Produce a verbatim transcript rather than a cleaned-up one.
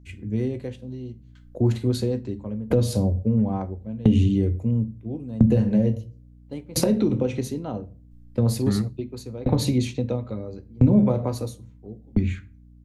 vê a questão de custo que você ia ter com alimentação, com água, com energia, com tudo, né? Internet. Tem que pensar em tudo, pode esquecer de nada. Então, se você Uhum. vê que você vai conseguir sustentar uma casa e não vai passar sufoco, bicho,